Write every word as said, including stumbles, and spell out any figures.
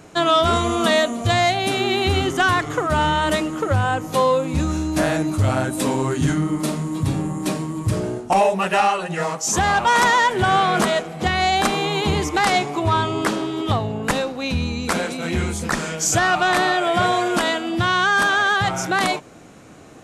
And lonely days I cried and cried for you. And cried for you. Oh, my darling, you're seven lonely days make one lonely week. There's no use in seven lonely